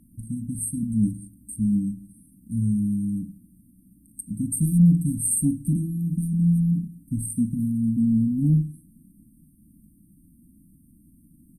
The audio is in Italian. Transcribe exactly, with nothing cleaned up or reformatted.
diciamo che si credono che si credono